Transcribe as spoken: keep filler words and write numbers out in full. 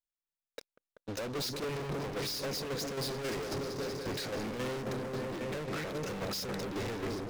Double-skin over sensory extensive radio, which are made aircraft and accepted behavior.